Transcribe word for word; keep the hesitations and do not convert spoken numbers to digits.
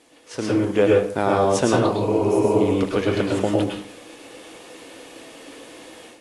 se mi bude cena alkoholu, protože ten fond